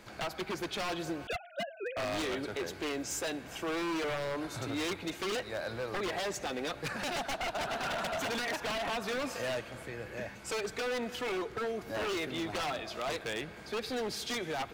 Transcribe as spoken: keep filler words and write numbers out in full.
That's because the charge isn't on oh, you, okay. It's being sent through your arms to you. Can you feel it? Yeah, a little. Oh, your hair's standing up. So the next guy has yours? Yeah, I can feel it, yeah. So it's going through all three yeah, of you guys, right? Okay. So if something stupid happens,